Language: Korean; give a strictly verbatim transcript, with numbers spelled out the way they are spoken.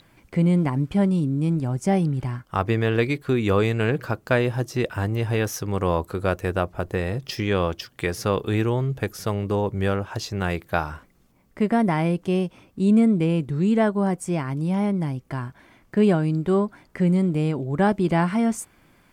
그는 남편이 있는 여자임이라. 아비멜렉이 그 여인을 가까이 하지 아니하였으므로 그가 대답하되 주여 주께서 의로운 백성도 멸하시나이까. 그가 나에게 이는 내 누이라고 하지 아니하였나이까. 그 여인도 그는 내 오라비라 하였으니